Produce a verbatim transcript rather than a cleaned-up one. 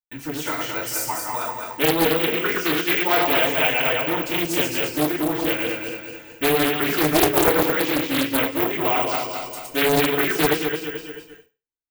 infrastructure that's smart cloud. They will increase their statewide data by fourteen cents to forty-four cents. They will increase their vehicle registration fees by forty watts. They will increase their